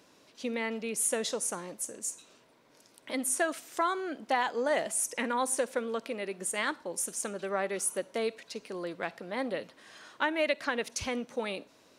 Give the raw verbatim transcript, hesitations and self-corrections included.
humanities, social sciences. And so from that list, and also from looking at examples of some of the writers that they particularly recommended, I made a kind of ten-point